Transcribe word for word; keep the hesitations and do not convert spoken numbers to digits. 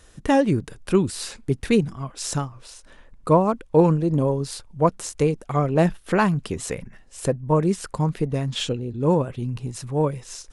Tell you the truth between ourselves, God only knows what state our left flank is in, said Boris confidentially, lowering his voice.